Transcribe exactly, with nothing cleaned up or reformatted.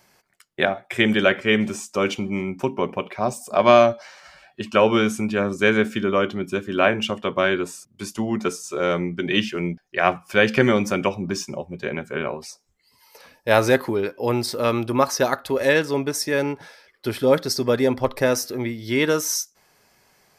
ja, Creme de la Creme des deutschen Football-Podcasts. Aber ich glaube, es sind ja sehr, sehr viele Leute mit sehr viel Leidenschaft dabei. Das bist du, das ähm, bin ich. Und ja, vielleicht kennen wir uns dann doch ein bisschen auch mit der N F L aus. Ja, sehr cool. Und ähm, du machst ja aktuell so ein bisschen, durchleuchtest du bei dir im Podcast irgendwie jedes